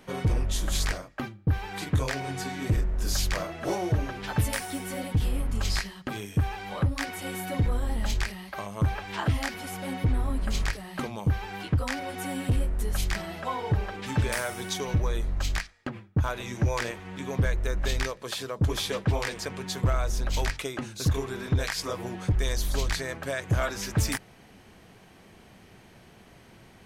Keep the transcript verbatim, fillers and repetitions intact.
Don't you stop, keep going till you hit the spot. Whoa, I'll take you to the candy shop. Yeah, one more taste of what I got. Uh-huh, I'll have you spending all you got. Come on, keep going till you hit the spot. Whoa, you can have it your way. How do you want it? You gon' back that thing up or should I push up on it? Temperature rising, okay, let's go to the next level. Dance floor jam packed, hot as a tea.